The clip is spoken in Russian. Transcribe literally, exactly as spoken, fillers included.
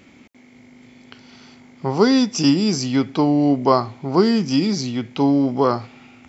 выйти из ютуба выйди из ютуба